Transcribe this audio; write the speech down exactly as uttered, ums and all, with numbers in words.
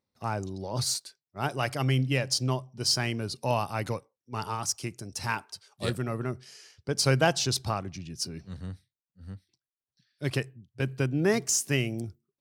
I lost, right? Like, I mean, yeah, it's not the same as, oh, I got my ass kicked and tapped yep. over and over and over. But so that's just part of jiu-jitsu. Mm-hmm. Mm-hmm. Okay. But the next thing